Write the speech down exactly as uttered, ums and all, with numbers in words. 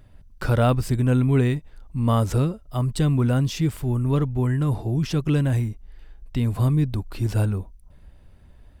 खराब सिग्नलमुळे माझं आमच्या मुलांशी फोनवर बोलणं होऊ शकलं नाही तेव्हा मी दुःखी झालो.